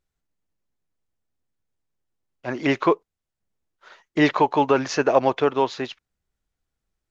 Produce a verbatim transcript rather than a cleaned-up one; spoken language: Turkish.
Yani ilk ilkokulda, lisede amatör de olsa hiç